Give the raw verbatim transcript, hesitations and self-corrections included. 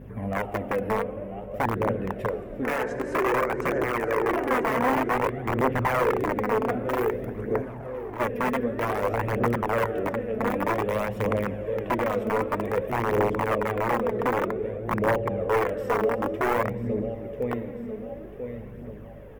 And I think that did pretty badly too. That's the same what I'm saying, you know. You get married, you get married. I had three different guys. I had new directors, and they were also had two guys working. They had three years now, and I was two and walking the rest. So on the twins, so on the twins.